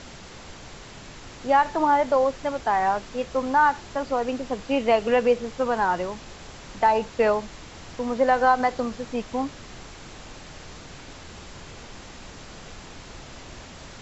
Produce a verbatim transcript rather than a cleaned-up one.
यार तुम्हारे दोस्त ने बताया कि तुम ना आजकल सोयाबीन की सब्जी रेगुलर बेसिस पे बना रहे हो, डाइट पे हो। तो मुझे लगा मैं तुमसे सीखूं।